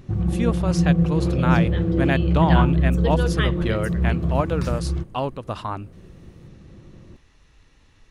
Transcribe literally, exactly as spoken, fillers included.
Few of us had closed an eye when at dawn an officer appeared and ordered us out of the Han.